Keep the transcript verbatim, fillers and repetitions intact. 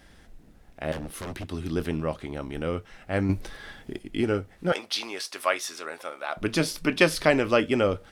um, from people who live in Rockingham, you know, um, you know, not ingenious devices or anything like that, but just, but just kind of like, you know,